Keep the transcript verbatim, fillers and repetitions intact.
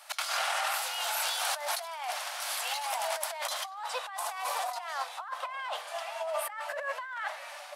forty percent discount. Okay, Sakuraba.